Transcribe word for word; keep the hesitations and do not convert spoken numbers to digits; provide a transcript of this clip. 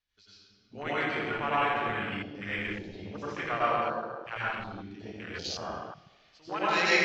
going to the product you're going to eat, negative fifteen. Let's think about what happens when you take care of the sun. So one